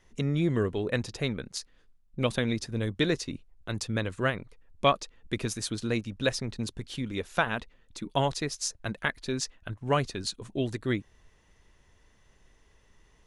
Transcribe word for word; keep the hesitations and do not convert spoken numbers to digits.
innumerable entertainments, not only to the nobility and to men of rank, but, because this was Lady Blessington's peculiar fad, to artists and actors and writers of all degree.